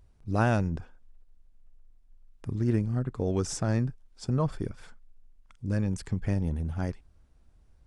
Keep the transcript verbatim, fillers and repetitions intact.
Land. The leading article was signed Zinoviev, Lenin's companion in hiding.